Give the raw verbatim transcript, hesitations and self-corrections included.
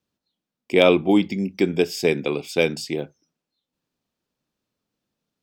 que el buit incandescent de l'essència.